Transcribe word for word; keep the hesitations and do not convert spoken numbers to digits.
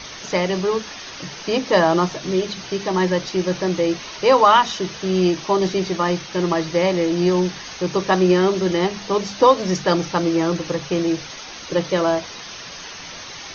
cérebro fica, a nossa mente fica mais ativa também. Eu acho que quando a gente vai ficando mais velha, e eu eu tô caminhando, né? Todos todos estamos caminhando para aquele para aquela